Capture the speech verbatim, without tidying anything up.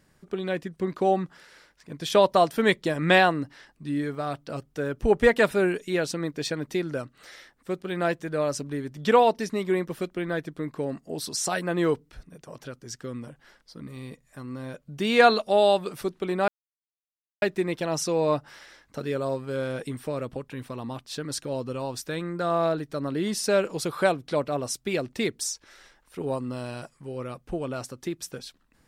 på united punkt com. Ska inte tjata allt för mycket, men det är ju värt att eh, påpeka för er som inte känner till det. Football United har alltså blivit gratis. Ni går in på football united punkt com och så signar ni upp. Det tar trettio sekunder. Så ni är en eh, del av Football United. Ni kan alltså ta del av eh, införrapporter inför alla matcher med skadade och avstängda, lite analyser och så självklart alla speltips från eh, våra pålästa tipsters.